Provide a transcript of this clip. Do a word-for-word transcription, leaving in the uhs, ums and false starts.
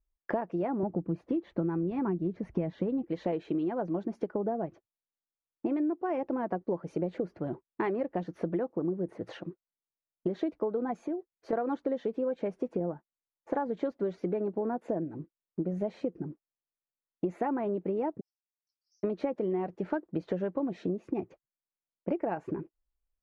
Как я мог упустить, что на мне магический ошейник, лишающий меня возможности колдовать? Именно поэтому я так плохо себя чувствую, а мир кажется блеклым и выцветшим. Лишить колдуна сил — все равно, что лишить его части тела. Сразу чувствуешь себя неполноценным, беззащитным. И самое неприятное — замечательный артефакт без чужой помощи не снять. Прекрасно.